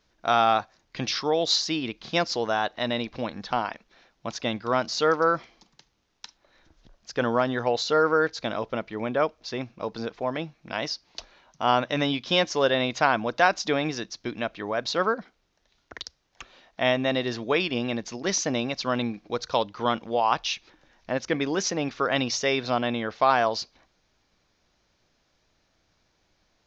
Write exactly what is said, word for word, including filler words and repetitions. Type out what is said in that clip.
uh, Control C to cancel that at any point in time. Once again, grunt server. It's going to run your whole server. It's going to open up your window. See, opens it for me. Nice. Um, and then you cancel it at any time. What that's doing is it's booting up your web server. And then it is waiting and it's listening. It's running what's called grunt watch. And it's going to be listening for any saves on any of your files.